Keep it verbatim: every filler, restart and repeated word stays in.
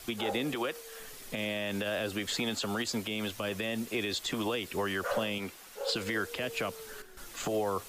we get into it. And uh, as we've seen in some recent games, by then it is too late, or you're playing severe catch-up for